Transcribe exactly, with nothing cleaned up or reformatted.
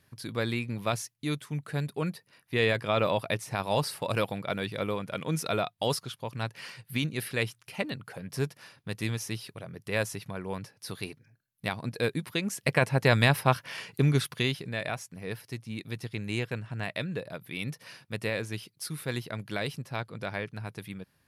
zu überlegen, was ihr tun könnt und, wie er ja gerade auch als Herausforderung an euch alle und an uns alle ausgesprochen hat, wen ihr vielleicht kennen könntet, mit dem es sich oder mit der es sich mal lohnt zu reden. Ja, und äh, übrigens, Eckart hat ja mehrfach im Gespräch in der ersten Hälfte die Veterinärin Hanna Emde erwähnt, mit der er sich zufällig am gleichen Tag unterhalten hatte wie mit